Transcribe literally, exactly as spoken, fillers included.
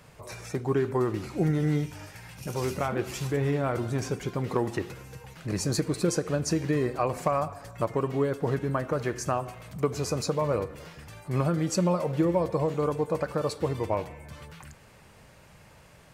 figury bojových umění nebo vyprávět příběhy a různě se přitom kroutit. Když jsem si pustil sekvenci, kdy Alpha napodobuje pohyby Michaela Jacksona, dobře jsem se bavil. Mnohem víc jsem ale obdivoval toho, kdo robota takhle rozpohyboval.